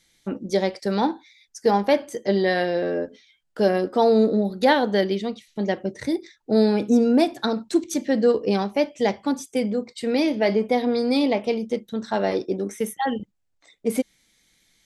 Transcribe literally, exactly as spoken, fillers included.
directement. Parce qu'en fait, le, que- quand on, on regarde les gens qui font de la poterie, on, ils mettent un tout petit peu d'eau. Et en fait, la quantité d'eau que tu mets va déterminer la qualité de ton travail. Et donc, c'est ça. Et c'est